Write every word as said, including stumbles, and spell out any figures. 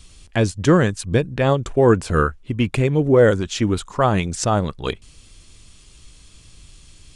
As Durrance bent down towards her, he became aware that she was crying silently.